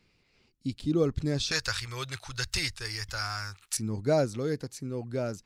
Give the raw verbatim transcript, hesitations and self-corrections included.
היא כאילו על פני השטח, היא מאוד נקודתית, יהיה את הצינור גז, לא יהיה את הצינור גז,